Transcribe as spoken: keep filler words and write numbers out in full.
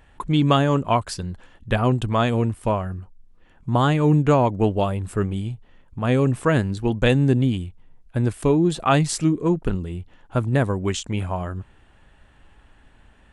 me my own oxen down to my own farm. My own dog will whine for me, my own friends will bend the knee, and the foes I slew openly have never wished me harm.